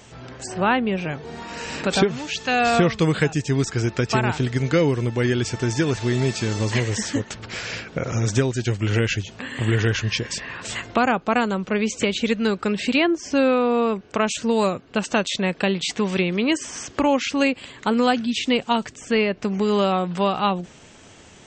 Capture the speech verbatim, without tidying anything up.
с вами же. Потому все, что... Все, что вы хотите высказать Татьяне Пора. Фельгенгауэр, но боялись это сделать, вы имеете возможность вот, сделать это в, ближайший, в ближайшем часе. Пора, пора нам провести очередную конференцию. Прошло достаточное количество времени с прошлой аналогичной акции. Это было в августе.